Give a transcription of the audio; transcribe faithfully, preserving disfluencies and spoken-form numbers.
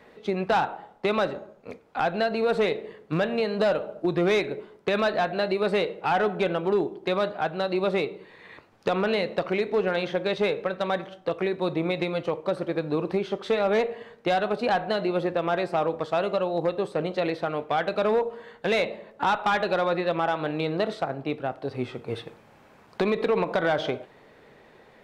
चिंता तेमज आजना दिवसे मननी अंदर उद्वेग तेमज आजना दिवसे आरोग्य नबळू तेमज आजना दिवसे तमने तकलीफो जणाई शके छे पण तमारी तकलीफो धीमे धीमे चोक्कस रीते दूर थई शकशे। हवे त्यार पछी आजना दिवसे तमारे सारो पसार करवो होय तो शनि चालीसानो पाठ करवो अने आ पाठ करवाथी तमारा मननी अंदर शांति प्राप्त थई शके छे। तो मित्रों मकर राशि